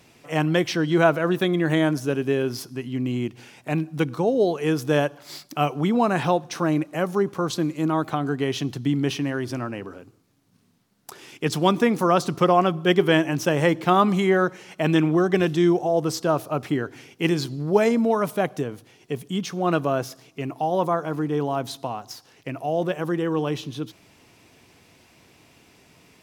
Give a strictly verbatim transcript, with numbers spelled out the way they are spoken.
and make sure you have everything in your hands that it is that you need. And the goal is that uh, we want to help train every person in our congregation to be missionaries in our neighborhood. It's one thing for us to put on a big event and say, hey, come here, and then we're going to do all the stuff up here. It is way more effective if each one of us in all of our everyday life spots, in all the everyday relationships,